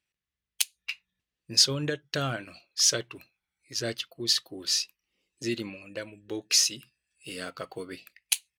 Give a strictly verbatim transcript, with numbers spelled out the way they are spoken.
Nsonda ttaano ssatu eza kikuusikuusi ziri munda mu bbookisi eya kakobe.